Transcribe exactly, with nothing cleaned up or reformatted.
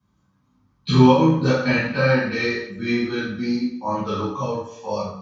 Throughout the entire day we will be on the lookout for